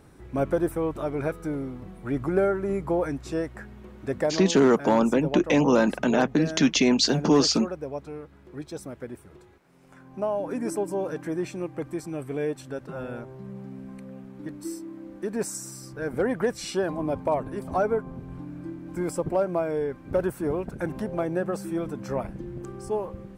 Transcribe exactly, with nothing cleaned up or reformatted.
My paddy field, I will have to regularly go and check the canal. Later upon went to England and appealed to James in person. The water reaches my paddy field. Now it is also a traditional practice in our village that uh, it's it is a very great shame on my part if I were to supply my paddy field and keep my neighbor's field dry. So